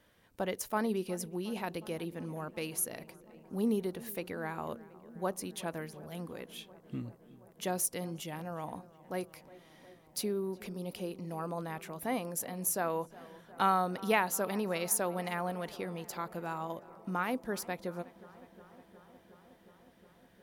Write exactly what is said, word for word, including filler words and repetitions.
But it's funny because we had to get even more basic. We needed to figure out what's each other's language, hmm. just in general, like to communicate normal, natural things. And so, um, yeah, so anyway, so when Alan would hear me talk about my perspective of